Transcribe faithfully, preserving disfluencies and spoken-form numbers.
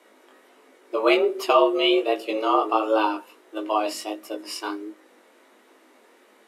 The wind told me that you know about love, the boy said to the sun.